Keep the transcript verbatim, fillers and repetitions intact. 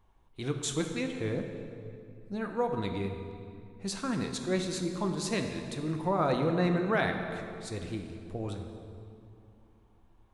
He looked swiftly at her, then at Robin again. His Highness graciously condescended to inquire your name and rank, said he, pausing.